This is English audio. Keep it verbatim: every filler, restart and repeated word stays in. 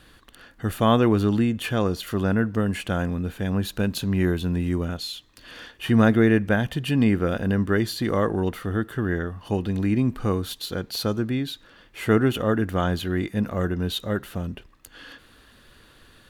Her father was a lead cellist for Leonard Bernstein when the family spent some years in the U S She migrated back to Geneva and embraced the art world for her career, holding leading posts at Sotheby's, Schroeder's Art Advisory, and Artemis Art Fund.